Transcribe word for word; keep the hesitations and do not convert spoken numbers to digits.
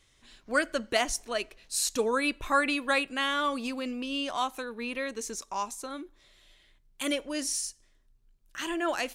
We're at the best, like, story party right now. You and me, author, reader. This is awesome. And it was, I don't know, I